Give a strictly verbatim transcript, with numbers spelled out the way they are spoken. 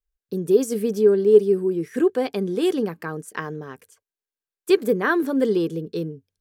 In deze video leer je hoe je groepen en leerlingaccounts aanmaakt. Typ de naam van de leerling in.